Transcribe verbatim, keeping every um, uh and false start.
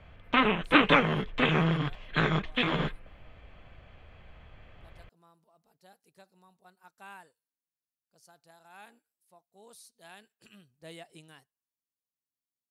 Pada kemampuan pada tiga kemampuan akal, kesadaran, fokus, dan daya ingat.